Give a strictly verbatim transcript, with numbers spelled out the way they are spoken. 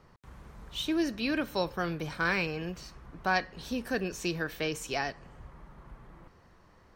She was beautiful from behind, but he couldn't see her face yet.